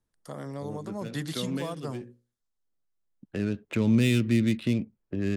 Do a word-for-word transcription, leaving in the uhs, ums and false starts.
Tam emin olamadım Olabilir. ama Ben B B John King vardı Mayer'la ama. bir evet John Mayer, B B. King e,